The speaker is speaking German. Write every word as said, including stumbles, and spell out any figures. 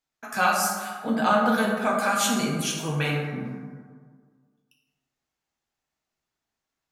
Maracas und anderen Percussion-Instrumenten.